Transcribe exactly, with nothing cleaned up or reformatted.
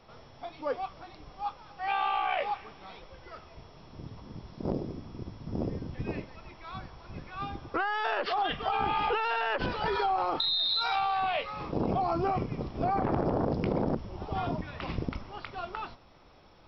Wait. Left! Left! Oh, look!